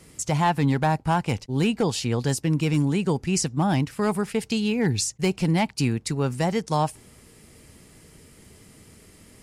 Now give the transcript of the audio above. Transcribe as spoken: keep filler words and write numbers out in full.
to have in your back pocket. Legal Shield has been giving legal peace of mind for over fifty years. They connect you to a vetted law firm